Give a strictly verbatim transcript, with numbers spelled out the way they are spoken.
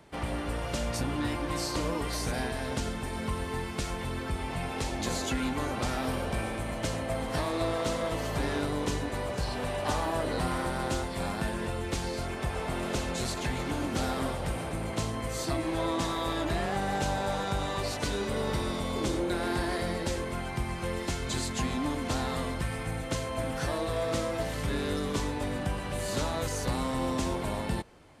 to make me so sad. Just dream about color-filled our lives. Just dream about someone else tonight. Just dream about color-filled us all.